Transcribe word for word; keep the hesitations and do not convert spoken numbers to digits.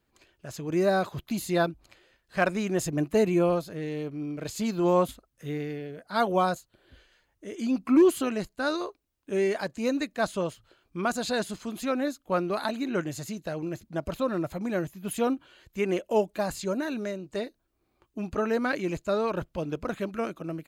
La seguridad, justicia, jardines, cementerios, eh, residuos, eh, aguas, eh, incluso el Estado eh, atiende casos más allá de sus funciones cuando alguien lo necesita. Una, una persona, una familia, una institución tiene ocasionalmente un problema y el Estado responde, por ejemplo, económicamente.